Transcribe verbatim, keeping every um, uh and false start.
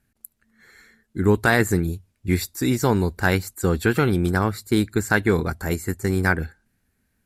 うろたえずに輸出依存の体質を徐々に見直していく作業が大切になる。